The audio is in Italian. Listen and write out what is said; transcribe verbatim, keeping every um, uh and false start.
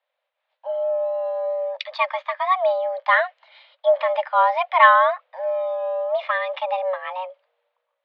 mm, cioè questa cosa mi aiuta in tante cose, però mm, mi fa anche del male.